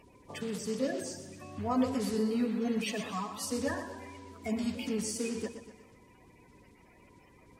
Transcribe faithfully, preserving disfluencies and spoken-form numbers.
two sitters. One is a new Windsor harp sitter, and you can see that